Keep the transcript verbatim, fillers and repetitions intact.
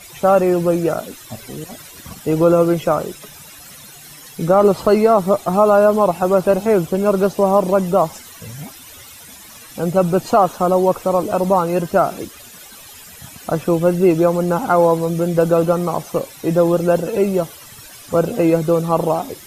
شاري وبياع يقول ابن شايب. قال الصياف هلا يا مرحبا ترحيب تنرقص وها الرقاص انت بتساسها لو اكثر العربان يرتاعي. اشوف الذيب يوم النحاوة من بندق القناص يدور للرعية والرعية دونها الراعي.